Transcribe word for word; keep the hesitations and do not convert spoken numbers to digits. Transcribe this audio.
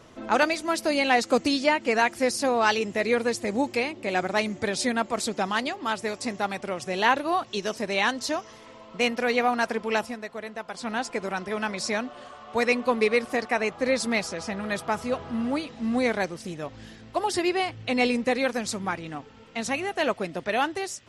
Ahora mismo estoy en la escotilla que da acceso al interior de este buque, que la verdad impresiona por su tamaño, más de ochenta metros de largo y doce de ancho. Dentro lleva una tripulación de cuarenta personas que durante una misión pueden convivir cerca de tres meses en un espacio muy, muy reducido. ¿Cómo se vive en el interior de un submarino? Enseguida te lo cuento, pero antes